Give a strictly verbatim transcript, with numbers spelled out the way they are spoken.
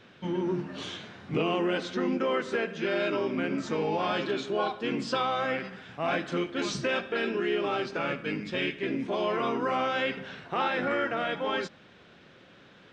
The restroom door said gentlemen, so I just walked inside. I took a step and realized I'd been taken for a ride. I heard high voice.